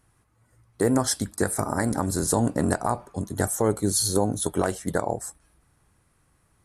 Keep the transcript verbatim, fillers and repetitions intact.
Dennoch stieg der Verein am Saisonende ab und in der Folgesaison sogleich wieder auf.